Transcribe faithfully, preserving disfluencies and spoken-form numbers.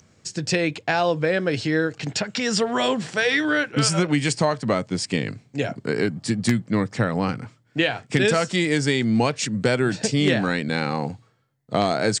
to take Alabama here. Kentucky is a road favorite. This uh, is that we just talked about this game. Yeah, uh, Duke, North Carolina. Yeah, Kentucky this, is a much better team yeah. right now. Uh, as